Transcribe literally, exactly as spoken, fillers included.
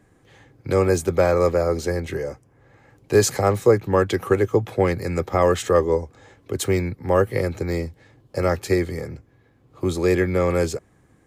known as the Battle of Alexandria. This conflict marked a critical point in the power struggle between Mark Antony and Octavian, who was later known as